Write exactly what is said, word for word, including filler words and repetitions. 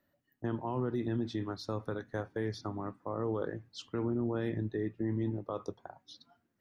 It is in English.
I am already imaging myself at a cafe somewhere far away, scribbling away and daydreaming about the past.